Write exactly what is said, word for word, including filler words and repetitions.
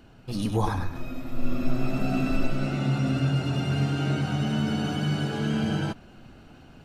遗忘。